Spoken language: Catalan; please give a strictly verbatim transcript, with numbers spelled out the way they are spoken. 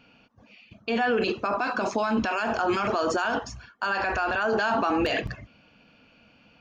Era l'únic papa que fou enterrat al nord dels Alps, a la catedral de Bamberg.